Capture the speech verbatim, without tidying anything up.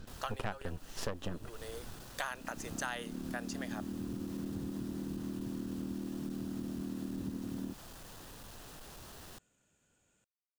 ตอนนี้เรายังอยู่ในการตัดสินใจกันใช่ไหมครับ